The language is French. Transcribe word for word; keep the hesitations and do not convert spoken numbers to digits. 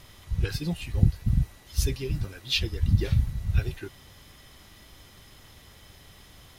La saison suivante, il s'aguerrit dans la Vyschaïa Liga avec le.